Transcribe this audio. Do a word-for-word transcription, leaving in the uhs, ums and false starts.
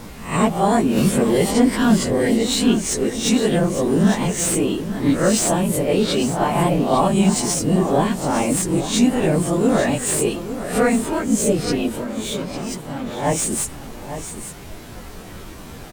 Add volume for lift and contour in the cheeks with Juvederm Voluma X C. Reverse signs of aging by adding volume to smooth laugh lines with Juvederm Voluma X C. For important safety information, please find devices.